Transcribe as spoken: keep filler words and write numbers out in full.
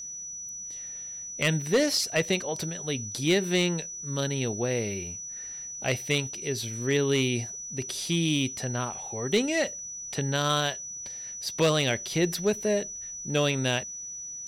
And this, I think, ultimately giving money away, I think, is really the key to not hoarding it, to not spoiling our kids with it, knowing that